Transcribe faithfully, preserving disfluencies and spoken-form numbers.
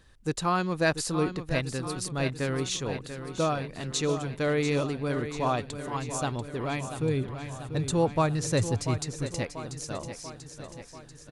The time of absolute dependence was made very short, though, and children very early were required to find some of their own food, and taught by necessity to protect themselves.